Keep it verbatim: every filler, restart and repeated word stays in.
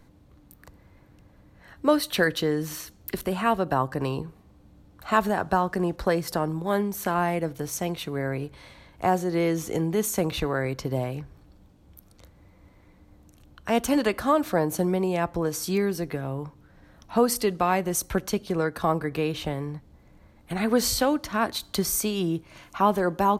Most churches, if they have a balcony, have that balcony placed on one side of the sanctuary, as it is in this sanctuary today. I attended a conference in Minneapolis years ago, hosted by this particular congregation, and I was so touched to see how their balcony